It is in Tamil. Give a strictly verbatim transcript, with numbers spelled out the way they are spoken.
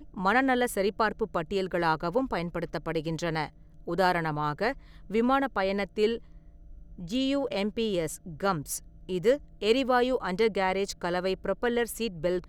மனநல சரிபார்ப்பு பட்டியல்களாகவும் பயன்படுத்தப்படுகின்றன, உதாரணமாக விமானப் பயணத்தில் G U M B S (camps), இது எரிவாயு அண்டர்கேரேஜ் கலவை புரொப்பல்லர் சீட் பெல்ட்